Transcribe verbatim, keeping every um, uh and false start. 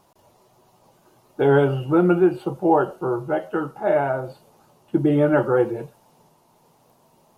There is limited support for vector paths to be integrated.